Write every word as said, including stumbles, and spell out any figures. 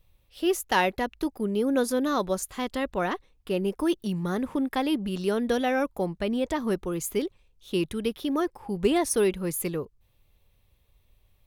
সেই ষ্টাৰ্টআপটো কোনেও নজনা অৱস্থা এটাৰ পৰা কেনেকৈ ইমান সোনকালেই বিলিয়ন ডলাৰৰ কোম্পানী এটা হৈ পৰিছিল সেইটো দেখি মই খুবেই আচৰিত হৈছিলোঁ।